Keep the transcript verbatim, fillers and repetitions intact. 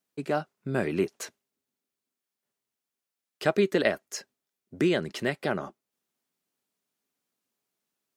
möjligt. Kapitel ett. Benknäckarna.